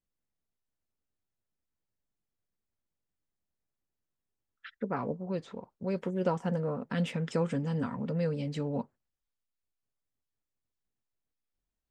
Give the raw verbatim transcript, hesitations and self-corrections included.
是吧？我不会做，我也不知道它那个安全标准在哪儿，我都没有研究过。